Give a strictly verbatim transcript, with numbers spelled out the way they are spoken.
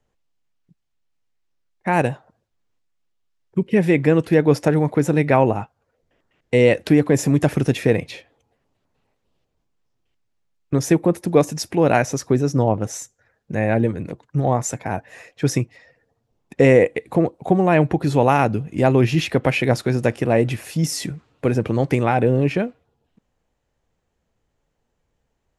Cara, tu que é vegano, tu ia gostar de alguma coisa legal lá. É, tu ia conhecer muita fruta diferente. Não sei o quanto tu gosta de explorar essas coisas novas, né? alime- Nossa, cara. Tipo assim, é, como, como lá é um pouco isolado e a logística pra chegar as coisas daqui lá é difícil. Por exemplo, não tem laranja.